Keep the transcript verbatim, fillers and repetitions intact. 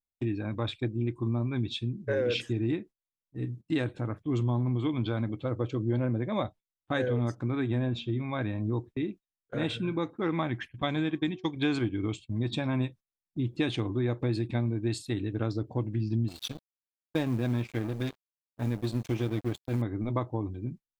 Yani başka dili kullandığım için e, iş Evet, gereği e, diğer tarafta uzmanlığımız olunca hani bu tarafa çok yönelmedik ama Python evet. hakkında da genel şeyim var yani yok değil. Ben şimdi Aha, bakıyorum hani kütüphaneleri beni çok cezbediyor dostum. Geçen hani ihtiyaç oldu yapay zekanın da desteğiyle biraz da kod bildiğimiz için ben de hemen şöyle bir hani bizim çocuğa da göstermek adına bak oğlum dedim.